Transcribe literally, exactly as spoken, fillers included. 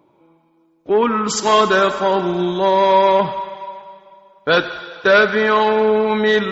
قل صدق الله فاتبعوا من